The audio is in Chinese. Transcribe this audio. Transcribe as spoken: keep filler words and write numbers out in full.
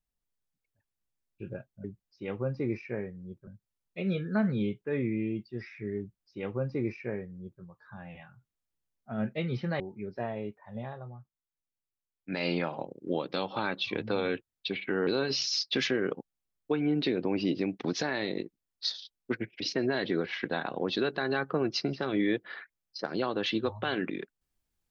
是的，呃结婚这个事儿你怎么？哎，你那你对于就是结婚这个事儿你怎么看呀？嗯，哎，你现在有有在谈恋爱了吗？没有，我的话觉哦，得就是觉得就是婚姻这个东西已经不在就是现在这个时代了。我觉得大家更倾向于想要的是一个哦，伴侣，